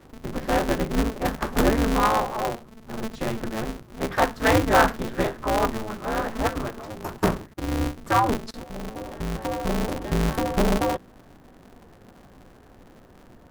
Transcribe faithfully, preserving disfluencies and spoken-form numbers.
Ik begrijp dat ik nu echt helemaal al aan het shaken ben. Ik ga twee dagjes wegkomen, jongens, waar hebben we het over? Irritant.